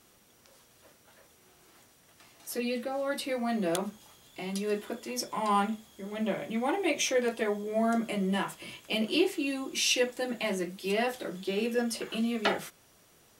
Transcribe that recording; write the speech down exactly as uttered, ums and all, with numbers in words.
So you'd go over to your window and you would put these on your window. And you want to make sure that they're warm enough. And if you ship them as a gift or gave them to any of your